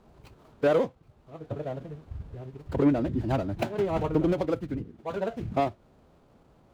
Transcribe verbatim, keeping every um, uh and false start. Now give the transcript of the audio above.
तैयार हो? कपड़े में डालने, यहाँ डालना। तुमने गलत की चुनी। हाँ